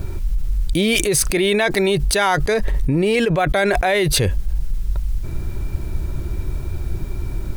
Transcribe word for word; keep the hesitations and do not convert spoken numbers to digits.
ई स्क्रीनक नीचाँक नील button अछि।